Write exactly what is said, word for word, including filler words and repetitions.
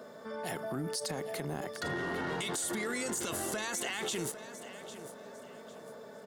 at Roots Tech Connect. Experience the fast action